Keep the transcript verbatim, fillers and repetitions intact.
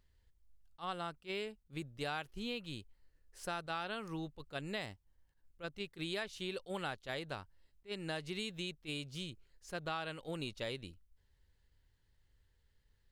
हालांके विद्यार्थियें गी सधारण रूप कन्नै प्रतिक्रियाशील होना चाहिदा ते नजरी दी तेजी सधारण होनी चाहिदी।